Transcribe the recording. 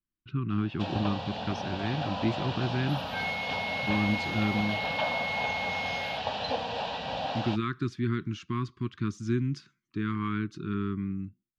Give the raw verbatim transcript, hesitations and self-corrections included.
Und da habe ich auch unseren Podcast erwähnt und dich auch erwähnt. Und, ähm, und gesagt, dass wir halt ein Spaß-Podcast sind, der halt ähm,